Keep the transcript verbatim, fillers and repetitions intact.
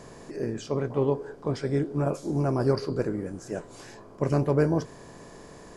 eh, sobre todo conseguir una, una mayor supervivencia. Por tanto, vemos